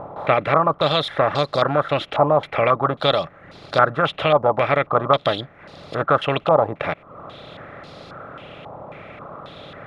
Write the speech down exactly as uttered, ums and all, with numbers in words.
ସାଧାରଣତଃ ସହକର୍ମସଂସ୍ଥାନ ସ୍ଥଳଗୁଡ଼ିକର କାର୍ଯ୍ୟସ୍ଥଳ ବ୍ୟବହାର କରିବା ପାଇଁ ଏକ ଶୁଳ୍କ ରହିଥାଏ।